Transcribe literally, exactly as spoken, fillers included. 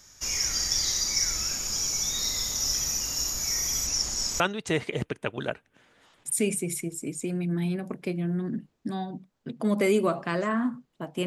Sándwich es espectacular. Sí, sí, sí, sí, sí, me imagino porque yo no, no, como te digo, acá la, la tienda